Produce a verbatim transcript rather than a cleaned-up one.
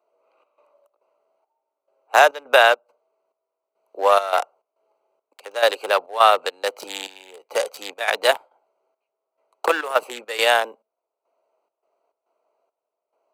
هذا الباب وكذلك الأبواب التي تأتي بعده كلها في بيان